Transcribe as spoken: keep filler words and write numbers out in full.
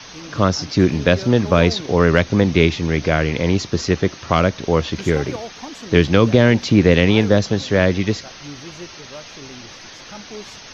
constitute investment advice or a recommendation regarding any specific product or security. There is no guarantee that any investment strategy discussed